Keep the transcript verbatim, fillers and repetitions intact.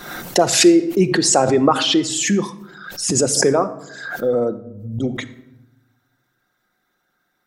tu as fait et que ça avait marché sur ces aspects-là. Euh, donc,